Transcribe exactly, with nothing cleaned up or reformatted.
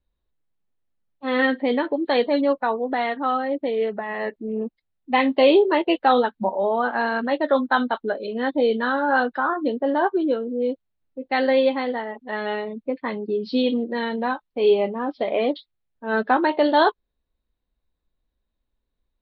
À thì nó cũng tùy theo nhu cầu của bà thôi, thì bà ừ, đăng ký mấy cái câu lạc bộ, à, mấy cái trung tâm tập luyện á, thì nó có những cái lớp ví dụ như cái Kali hay là à, cái thằng gì gym à, đó thì nó sẽ à, có mấy cái lớp.